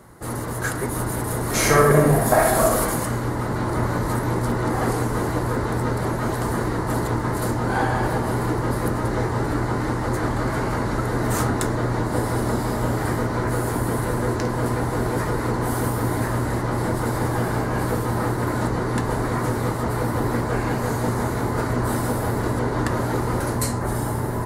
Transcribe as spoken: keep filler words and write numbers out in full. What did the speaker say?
Sharpening that backbone.